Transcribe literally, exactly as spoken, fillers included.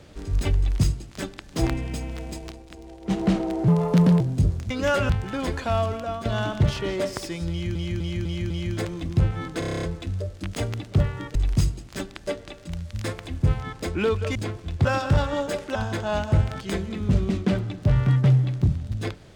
Look how long I'm chasing you, you, you, you, you. Look at love like you.